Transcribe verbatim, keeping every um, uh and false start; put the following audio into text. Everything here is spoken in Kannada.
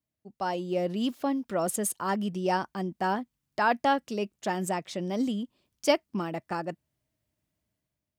ರೂಪಾಯಿಯ ರೀಫಂಡ್ ಪ್ರೋಸೆಸ್ ಆಗಿದೆಯಾ ಅಂತ ಟಾಟಾಕ್ಲಿಕ್ ಟ್ರಾನ್ಸಾಕ್ಷನ್ನಲ್ಲಿ ಚೆಕ್ ಮಾಡಕ್ಕಾಗತ್ತಾ?